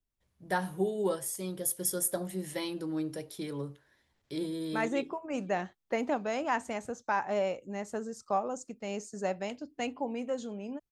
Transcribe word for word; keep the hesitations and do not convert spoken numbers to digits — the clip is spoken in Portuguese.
da rua, assim, que as pessoas estão vivendo muito aquilo. Mas e E comida? Tem também, assim, essas, pa- é, nessas escolas que tem esses eventos, tem comida junina?